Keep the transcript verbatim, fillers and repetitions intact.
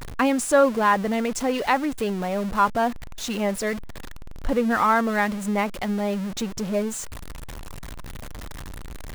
"I am so glad that I may tell you everything, my own papa," she answered, putting her arm around his neck and laying her cheek to his.